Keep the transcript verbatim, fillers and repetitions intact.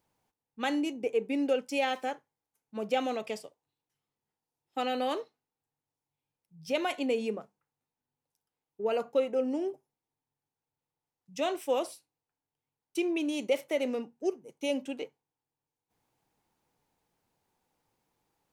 mandidde e bindol théâtre mo jamono keso hono noon jema ina yima wala koydol nungu John Foss timmini deftere mum ɓurɗe tengtude